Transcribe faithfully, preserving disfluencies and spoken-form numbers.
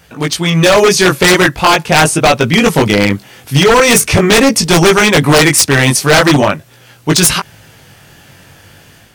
which we know is your favorite podcast about the beautiful game, Vuori is committed to delivering a great experience for everyone, which is